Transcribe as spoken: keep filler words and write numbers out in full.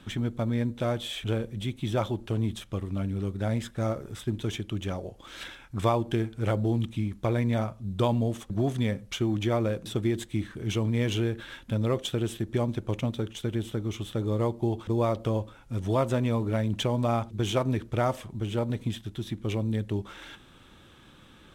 Musimy pamiętać, że Dziki Zachód to nic w porównaniu do Gdańska z tym, co się tu działo. Gwałty, rabunki, palenia domów, głównie przy udziale sowieckich żołnierzy. Ten rok czterdziesty piąty, początek czterdziestego szóstego roku była to władza nieograniczona, bez żadnych praw, bez żadnych instytucji porządnie tu